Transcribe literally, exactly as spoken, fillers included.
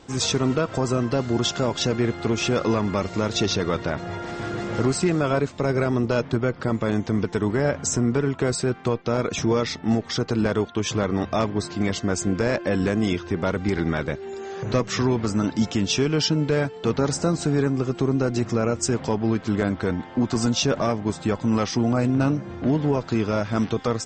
Shirunda Qozonda burishqa oqsha berib turuvchi lombardlar chechagota. Rossiya Mag'arif programmanda tubak komponentini bitiruvga Sinbir ülkasi Totar, Shuvash, Muqsha tillari o'qituvchilarining avgust kengashmasida allani e'tibor berilmadi. Topshiruv bizning ikkinchi ulushunda Tatariston suverenligi turida deklaratsiya qabul etilgan kun o'ttizinchi avgust yaqinlashuvidan ul voqea ham Tatariston